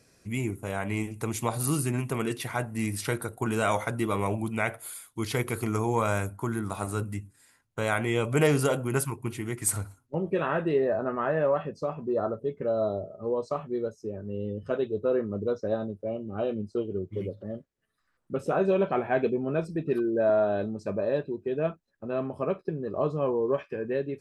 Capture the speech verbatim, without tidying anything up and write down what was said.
بيه. فيعني انت مش محظوظ ان انت ما لقيتش حد يشاركك كل ده، او حد يبقى موجود معاك ويشاركك اللي هو كل اللحظات دي. فيعني ربنا يرزقك بناس ما تكونش بيكي صح. ممكن عادي، انا معايا واحد صاحبي على فكرة، هو صاحبي بس يعني خارج اطار المدرسة، يعني فاهم، معايا من صغري وكده فاهم. بس عايز اقول لك على حاجة بمناسبة ال- المسابقات وكده. انا لما خرجت من الازهر ورحت اعدادي